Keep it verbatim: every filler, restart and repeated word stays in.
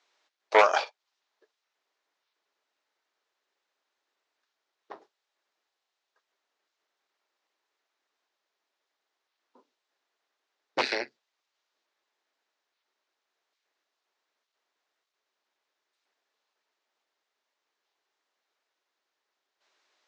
Bruh. Mhm.